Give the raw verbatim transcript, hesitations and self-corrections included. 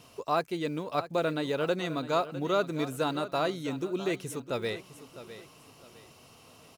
ಆಕೆಯನ್ನು ಅಕ್ಬರನ ಎರಡನೇ ಮಗ ಮುರಾದ್ ಮಿರ್ಜಾನ ತಾಯಿಯೆಂದು ಉಲ್ಲೇಖಿಸುತ್ತವೆ.